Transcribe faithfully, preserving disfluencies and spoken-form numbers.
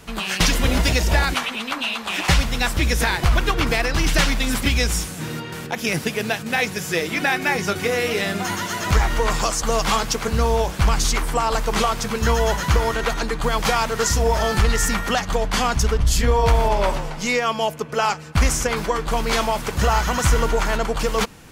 Just when you think it's stopped, everything I speak is hot. But don't be mad, at least everything you speak is... I can't think of nothing nice to say. You're not nice, okay? And rapper, hustler, entrepreneur. My shit fly like I'm entrepreneur. Lord of the underground, god of the sewer. On Hennessy, black or contra the jaw. Yeah, I'm off the block. This ain't work, homie, I'm off the clock. I'm a syllable Hannibal killer.